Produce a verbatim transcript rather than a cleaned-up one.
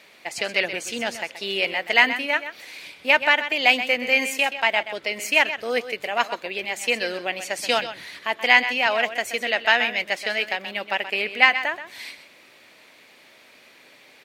de los vecinos aquí en Atlántida, y aparte la Intendencia, para potenciar todo este trabajo que viene haciendo de urbanización Atlántida, ahora está haciendo la pavimentación del camino Parque del Plata,